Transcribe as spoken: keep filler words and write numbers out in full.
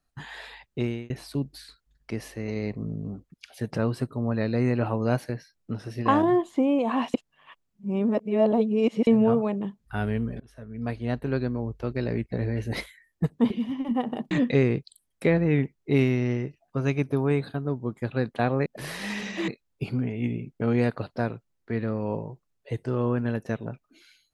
Eh, Suits, que se, mm, se traduce como la ley de los audaces. No sé si la... Ah, sí, ah, sí, sí, metida la y sí, sí, muy No, buena. a mí me... O sea, imagínate lo que me gustó que la vi tres veces. Eh, Karen, eh, o sea que te voy dejando porque es re tarde y me, y me voy a acostar, pero estuvo buena la charla.